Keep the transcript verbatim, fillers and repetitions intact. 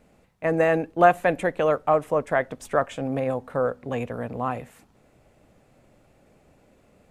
And then left ventricular outflow tract obstruction may occur later in life.